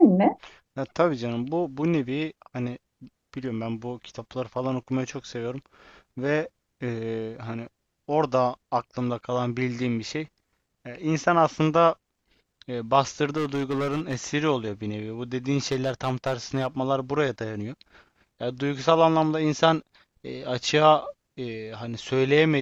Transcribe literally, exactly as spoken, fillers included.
mi? Ya tabii canım, bu bu nevi hani biliyorum, ben bu kitapları falan okumayı çok seviyorum ve eee, hani orada aklımda kalan bildiğim bir şey, e, insan aslında e, bastırdığı duyguların esiri oluyor bir nevi. Bu dediğin şeyler, tam tersini yapmalar buraya dayanıyor. Ya duygusal anlamda insan e, açığa, e, hani söyleyeme